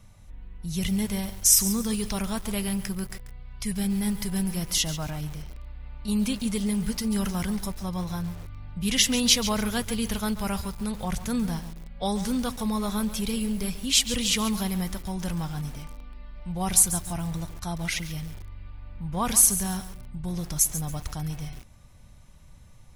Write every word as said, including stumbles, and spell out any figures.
Ерне дә, суны да йотарга теләгән кебек, түбәннән түбәнгә төшә бара иде. Инде Иделнең бөтен ярларын каплап алган, бирешмәенчә барырга тели торган пароходның артын да, алдын да камалаган тирә-юньдә һичбер җан галәмәте калдырмаган иде. Барысы да караңгылыкка баш игән. Барысы да болыт астына баткан иде.